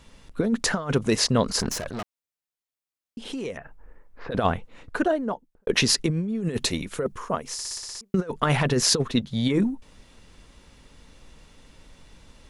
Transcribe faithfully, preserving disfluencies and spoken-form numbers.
growing tired of this nonsense at last. "Here," said I, "could I not purchase immunity for a price, though I had assaulted you?"